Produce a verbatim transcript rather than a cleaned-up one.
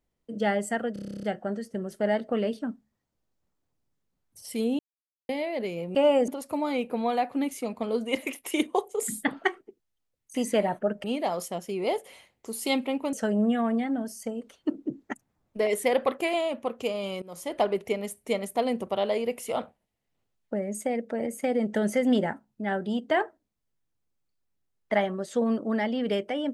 ya desarrollar cuando estemos fuera del colegio. Sí, chévere. ¿Qué es? Nosotros como ahí, como la conexión con los directivos. Si será porque Mira, o sea, si ves, tú siempre encuentras, soy ñoña, no sé. debe ser porque, porque, no sé, tal vez tienes, tienes talento para la dirección. Puede ser, puede ser. Entonces, mira, ahorita traemos un- una libreta y